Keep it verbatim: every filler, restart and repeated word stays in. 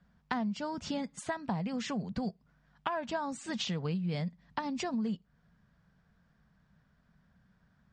按周天三百六十五度，二丈四尺为圆，按正历。